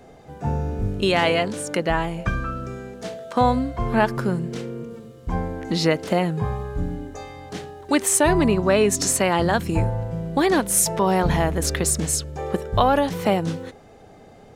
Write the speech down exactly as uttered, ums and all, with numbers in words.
Jeg elsker deg. Pom Rakun. Je t'aime. With so many ways to say I love you, why not spoil her this Christmas with Ora Fem,